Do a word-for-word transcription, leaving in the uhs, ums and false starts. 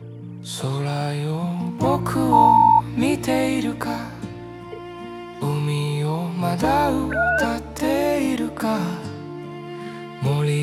空よ僕を見ているか、海をまだ歌っているか、森